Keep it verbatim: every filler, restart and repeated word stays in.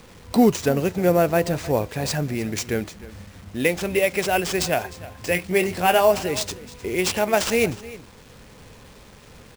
Gut, dann rücken wir mal weiter vor. Gleich haben wir ihn bestimmt. Links um die Ecke ist alles sicher. Deckt mir die gerade Aussicht. Ich kann was sehen.